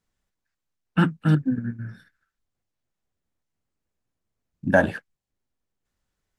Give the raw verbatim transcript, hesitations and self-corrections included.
Dale.